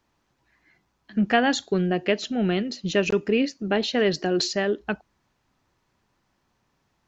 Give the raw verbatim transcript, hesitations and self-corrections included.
En cadascun d'aquests moments Jesucrist baixa des del cel a